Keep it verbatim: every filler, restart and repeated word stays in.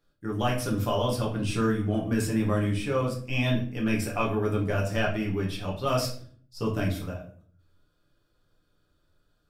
Your likes and follows help ensure you won't miss any of our new shows, and it makes the algorithm gods happy, which helps us, so thanks for that.